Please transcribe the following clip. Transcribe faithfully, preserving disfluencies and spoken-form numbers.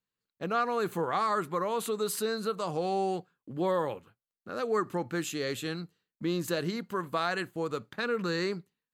and not only for ours, but also the sins of the whole world. Now, that word propitiation means that he provided for the penalty